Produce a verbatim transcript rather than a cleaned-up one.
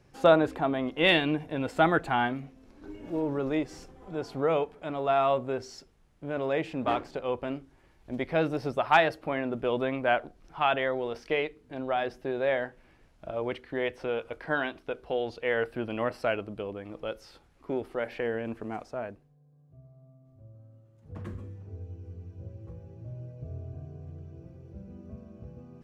Sun is coming in in the summertime, we'll release this rope and allow this ventilation box to open. And because this is the highest point in the building, that hot air will escape and rise through there, uh, which creates a, a current that pulls air through the north side of the building that lets cool, fresh air in from outside.